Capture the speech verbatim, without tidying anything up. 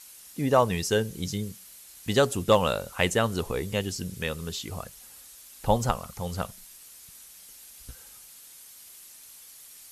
遇到女生已经比较主动了，还这样子回，应该就是没有那么喜欢。通常啦，通常。